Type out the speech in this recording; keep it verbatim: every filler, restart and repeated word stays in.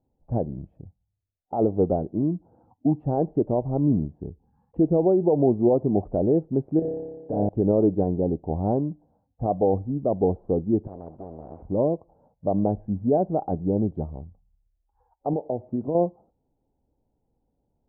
تری میشه. علاوه بر این او چند کتاب هم می‌نویسه. کتابایی با موضوعات مختلف مثل در کنار جنگل کهن، تباهی و بازسازی تمدن و اخلاق و مسیحیت و ادیان جهان. اما آفریقا